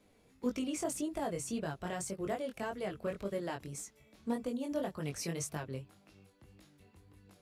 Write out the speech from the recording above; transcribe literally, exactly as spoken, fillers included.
Utiliza cinta adhesiva para asegurar el cable al cuerpo del lápiz, manteniendo la conexión estable.